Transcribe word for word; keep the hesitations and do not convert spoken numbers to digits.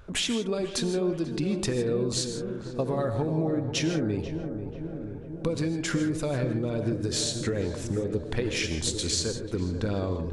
She would like to know the details of our homeward journey, but in truth I have neither the strength nor the patience to set them down.